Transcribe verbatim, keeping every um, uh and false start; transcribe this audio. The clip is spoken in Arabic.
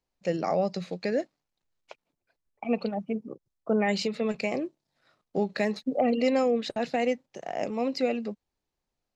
العواطف وكده. إحنا كنا عايشين ف كنا عايشين في مكان، وكان في أهلنا ومش عارفة عيلة مامتي وعيلة بابا.